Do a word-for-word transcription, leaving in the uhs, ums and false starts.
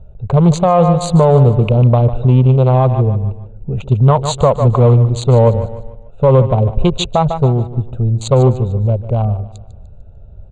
The commissars of Smolny began by pleading and arguing, which did not stop the growing disorder, followed by pitched battles between soldiers and Red Guards.